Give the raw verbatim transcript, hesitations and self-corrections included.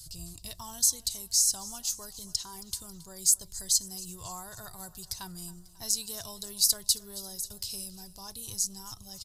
It honestly takes so much work and time to embrace the person that you are or are becoming. As you get older, you start to realize, okay, my body is not like